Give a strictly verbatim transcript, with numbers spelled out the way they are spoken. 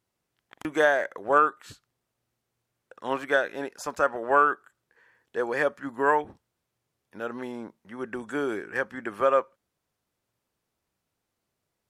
you got works, as long as you got any some type of work that will help you grow, you know what I mean, you would do good. Help you develop